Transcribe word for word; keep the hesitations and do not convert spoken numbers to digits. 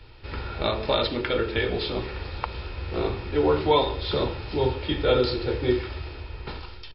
uh, plasma cutter table. So uh, it worked well. So we'll keep that as a technique.